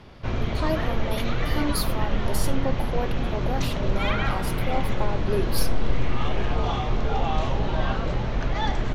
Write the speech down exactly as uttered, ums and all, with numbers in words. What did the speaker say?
Pipe name comes from the simple chord progression known as twelve bar blues.